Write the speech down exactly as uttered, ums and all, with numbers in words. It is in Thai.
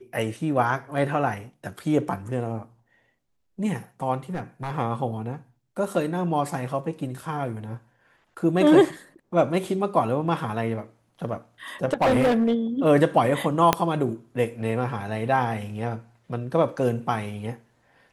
ไอ้ที่วากไม่เท่าไหร่แต่พี่ปั่นเพื่อนแล้วแบบเนี่ยตอนที่แบบมาหาหอนะก็เคยนั่งมอไซค์เขาไปกินข้าวอยู่นะคือไม่เคยแบบไม่คิดมาก่อนเลยว่ามหาลัยแบบจะแบบจะจะเป็นปล่อยให้แบบนี้เออจะปล่อยให้คนนอกเข้ามาดุเด็กในมหาลัยได้อย่างเงี้ยแบบมันก็แบบเกินไปอย่างเงี้ย